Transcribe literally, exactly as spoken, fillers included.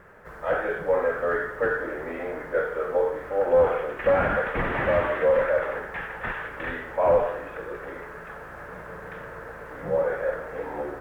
I just wanted very quickly a meeting. We've got the mostly full launch in traffic. We probably ought to have a agreed policy so that we, we want to have him move